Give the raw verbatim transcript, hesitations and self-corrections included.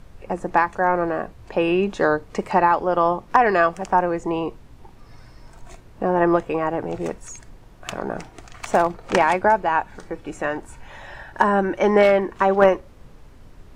as a background on a page, or to cut out little, I don't know, I thought it was neat. Now that I'm looking at it, maybe it's, I don't know. So yeah, I grabbed that for fifty cents. Um, and then I went